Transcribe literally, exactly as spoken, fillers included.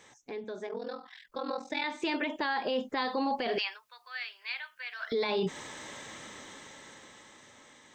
Entonces uno, como sea, siempre está, está como perdiendo un poco de dinero, pero la